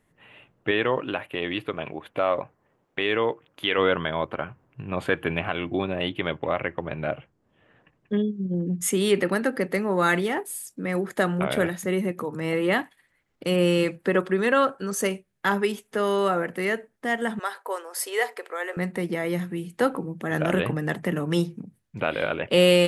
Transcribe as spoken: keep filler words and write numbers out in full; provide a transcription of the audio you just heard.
pero las que he visto me han gustado. Pero quiero verme otra. No sé, ¿tenés alguna ahí que me puedas recomendar? Mm, sí, te cuento que tengo varias. Me gustan A mucho ver. las series de comedia. Eh, pero primero, no sé, ¿has visto? A ver, te voy a dar las más conocidas que probablemente ya hayas visto, como para no Dale, recomendarte lo mismo. dale, dale.